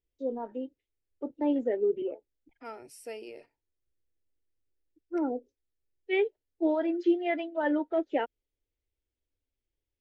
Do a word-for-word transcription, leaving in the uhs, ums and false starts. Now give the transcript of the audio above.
होना भी उतना ही जरूरी है। हाँ सही है। हाँ, फिर कोर इंजीनियरिंग वालों का क्या?